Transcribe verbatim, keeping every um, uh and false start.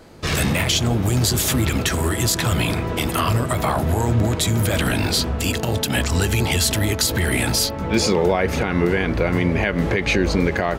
The National Wings of Freedom Tour is coming in honor of our World War Two veterans, the ultimate living history experience. This is a lifetime event. I mean, having pictures in the cockpit